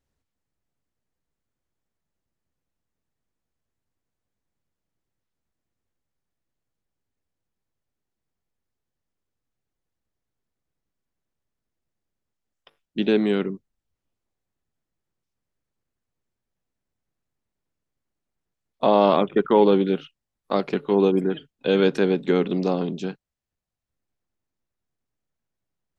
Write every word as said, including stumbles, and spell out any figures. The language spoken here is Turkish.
Bilemiyorum. Aa, A K K olabilir. A K K olabilir. Evet evet, gördüm daha önce.